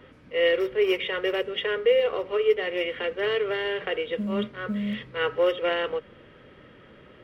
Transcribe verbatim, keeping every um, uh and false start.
روزهای یکشنبه و دوشنبه آبهای دریای خزر و خلیج فارس هم مواج و